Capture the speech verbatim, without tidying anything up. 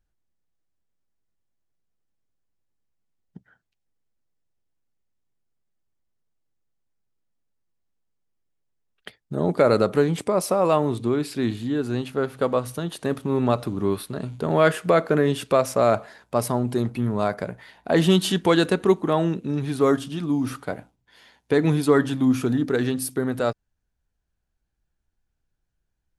Não, cara, dá pra gente passar lá uns dois, três dias, a gente vai ficar bastante tempo no Mato Grosso, né? Então eu acho bacana a gente passar, passar um tempinho lá, cara. A gente pode até procurar um, um resort de luxo, cara. Pega um resort de luxo ali pra gente experimentar.